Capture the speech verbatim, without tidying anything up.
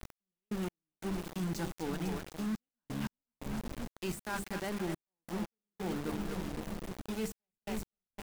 in Giappone, e sta accadendo in tutto il mondo. Gli